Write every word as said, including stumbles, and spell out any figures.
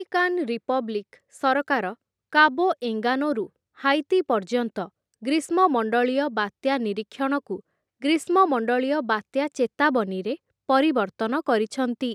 Dominican Republic ସରକାର କାବୋ ଏଙ୍ଗାନୋରୁ Haiti ପର୍ଯ୍ୟନ୍ତ ଗ୍ରୀଷ୍ମମଣ୍ଡଳୀୟ ବାତ୍ୟା ନିରୀକ୍ଷଣକୁ ଗ୍ରୀଷ୍ମମଣ୍ଡଳୀୟ ବାତ୍ୟା ଚେତାବନୀରେ ପରିବର୍ତ୍ତନ କରିଛନ୍ତି ।